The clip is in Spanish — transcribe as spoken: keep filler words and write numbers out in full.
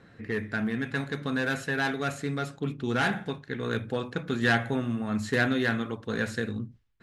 que también me tengo que poner a hacer algo así más cultural, porque lo deporte, pues ya como anciano ya no lo podía hacer uno.